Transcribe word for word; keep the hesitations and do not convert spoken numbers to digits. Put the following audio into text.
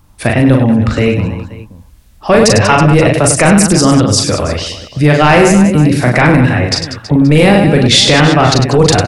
Veränderungen prägen. Heute haben wir etwas ganz Besonderes für euch. Wir reisen in die Vergangenheit, um mehr über die Sternwarte Gotha